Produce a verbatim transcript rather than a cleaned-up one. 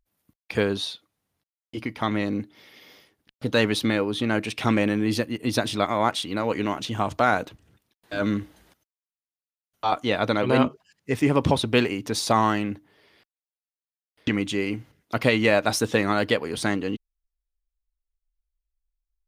because he could come in, like Davis Mills, you know, just come in and he's he's actually like, oh, actually, you know what, you're not actually half bad. Um, uh, yeah, I don't know. When, if you have a possibility to sign Jimmy G, okay, yeah, that's the thing. I get what you're saying, John.